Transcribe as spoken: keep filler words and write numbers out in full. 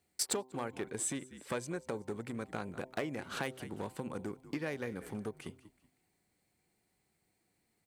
Stock market ꯑꯁꯤ ꯐꯖꯅ ꯇꯧꯗꯕꯒꯤ ꯃꯇꯥꯡꯗ ꯑꯩꯅ ꯍꯥꯏꯈꯤꯕ ꯋꯥꯐꯝ ꯑꯗꯨ ꯏꯔꯥꯏ ꯂꯥꯏꯅ ꯐꯣꯡꯗꯣꯛꯈꯤ꯫